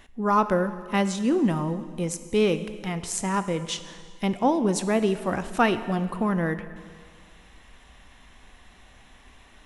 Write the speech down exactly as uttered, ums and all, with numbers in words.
Robber, as you know, is big and savage, and always ready for a fight when cornered.